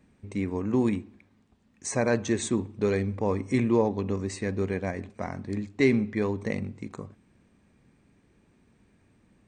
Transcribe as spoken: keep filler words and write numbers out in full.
Lui sarà Gesù d'ora in poi il luogo dove si adorerà il Padre, il Tempio autentico.